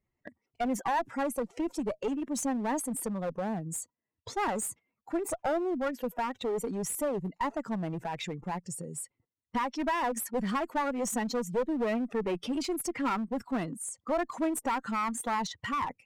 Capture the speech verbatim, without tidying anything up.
and is all priced like fifty to eighty percent less than similar brands. Plus, Quince only works with factories that use safe and ethical manufacturing practices. Pack your bags with high-quality essentials you'll be wearing for vacations to come with Quince. Go to quince.com slash pack